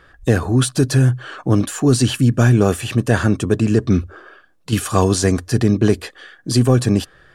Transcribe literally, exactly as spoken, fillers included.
Er hustete und fuhr sich wie beiläufig mit der Hand über die Lippen. Die Frau senkte den Blick. Sie wollte nicht